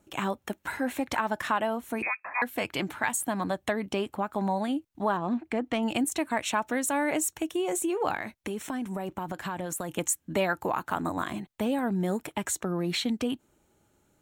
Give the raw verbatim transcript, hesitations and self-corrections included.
out the perfect avocado for your perfect impress them on the third date guacamole? Well, good thing Instacart shoppers are as picky as you are. They find ripe avocados like it's their guac on the line. They are milk expiration date